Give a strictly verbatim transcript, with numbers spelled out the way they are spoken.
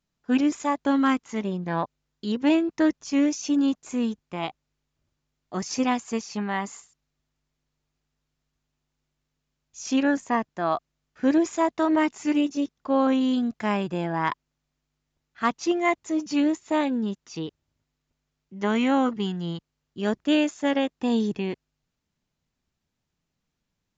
ふるさと祭りのイベント中止についてお知らせします。城里ふるさと祭り実行委員会では、はちがつじゅうさんにち土曜日に予定されている